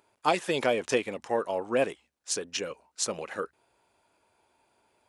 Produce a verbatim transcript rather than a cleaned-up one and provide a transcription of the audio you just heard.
"I think I have taken a part already," said Joe, somewhat hurt.